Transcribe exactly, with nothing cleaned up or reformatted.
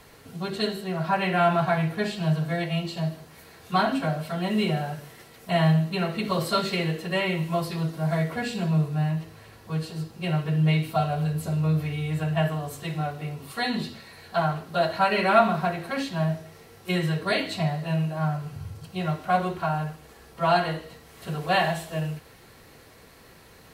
which is, you know, Hare Rama, Hare Krishna is a very ancient mantra from India. And, you know, people associate it today mostly with the Hare Krishna movement, which has, you know, been made fun of in some movies and has a little stigma of being fringe. Um, but Hare Rama, Hare Krishna is a great chant, and, um, you know, Prabhupada brought it to the West, and